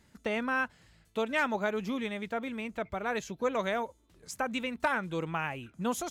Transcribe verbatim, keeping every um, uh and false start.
tema. Torniamo, caro Giulio, inevitabilmente a parlare su quello che è, sta diventando ormai, non so